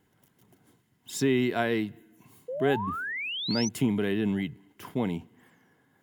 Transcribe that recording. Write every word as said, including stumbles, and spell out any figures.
See, I read nineteen, but I didn't read twenty.